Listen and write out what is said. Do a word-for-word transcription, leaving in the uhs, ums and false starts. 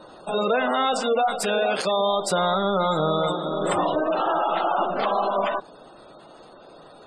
به حضرت خاتم